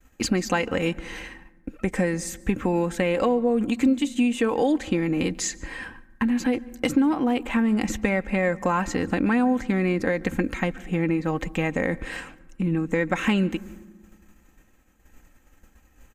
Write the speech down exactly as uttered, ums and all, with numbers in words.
me slightly, because people will say, oh, well, you can just use your old hearing aids. And I was like, it's not like having a spare pair of glasses. Like, my old hearing aids are a different type of hearing aids altogether. You know, they're behind the